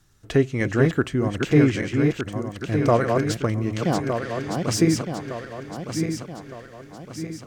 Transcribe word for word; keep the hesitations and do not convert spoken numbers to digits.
taking a drink or two on occasion, and thought it ought to explain the account. I see.